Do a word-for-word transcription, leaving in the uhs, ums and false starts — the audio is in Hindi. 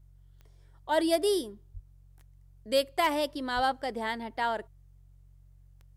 और यदि देखता है कि माँ बाप का ध्यान हटा और